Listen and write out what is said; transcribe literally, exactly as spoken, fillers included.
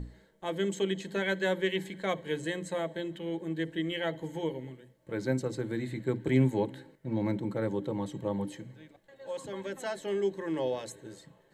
Avem solicitarea de a verifica prezența pentru îndeplinirea quorumului. Prezența se verifică prin vot în momentul în care votăm asupra moțiunii. O să învățați un lucru nou astăzi.